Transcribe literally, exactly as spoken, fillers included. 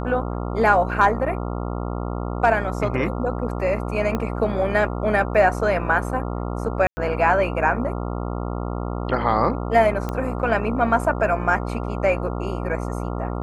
ejemplo, la hojaldre, para nosotros Ujú. lo que ustedes tienen, que es como una, una pedazo de masa súper delgada y grande. Ajá. La de nosotros es con la misma masa, pero más chiquita y, gru- y gruesecita.